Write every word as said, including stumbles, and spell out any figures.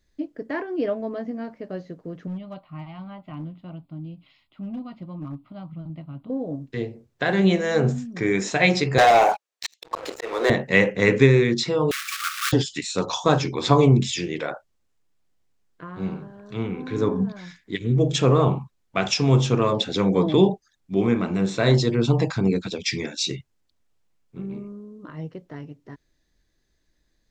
그 따릉이 이런 것만 생각해가지고 종류가 다양하지 않을 줄 알았더니 종류가 제법 많구나 그런 데 가도. 네, 따릉이는 음, 그 사이즈가 똑같기 때문에 애, 애들 체형이 할 수도 있어. 커가지고 성인 기준이라. 음, 음, 그래서 아, 양복처럼 맞춤옷처럼 어, 자전거도 몸에 맞는 사이즈를 선택하는 게 가장 중요하지. 음, 음, 알겠다, 알겠다.